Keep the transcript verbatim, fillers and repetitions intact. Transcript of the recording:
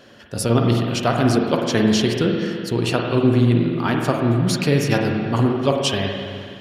Das erinnert mich stark an diese Blockchain-Geschichte. So, ich habe irgendwie 'n einfachen Use Case, ja, dann machen wir 'ne Blockchain.